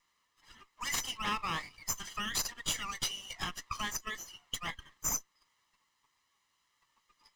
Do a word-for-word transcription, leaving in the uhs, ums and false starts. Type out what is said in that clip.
Whiskey Rabbi is the first of a trilogy of klezmer-themed records.